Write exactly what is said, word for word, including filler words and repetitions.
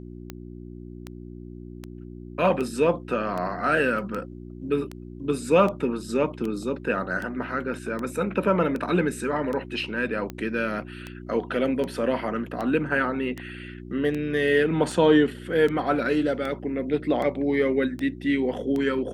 اه بالظبط. آه ايوه ب- ب- بالظبط بالظبط بالظبط، يعني اهم حاجه السباحه. بس انت فاهم، انا متعلم السباحه ما روحتش نادي او كده او الكلام ده. بصراحه انا متعلمها يعني من المصايف مع العيله بقى. كنا بنطلع ابويا ووالدتي واخويا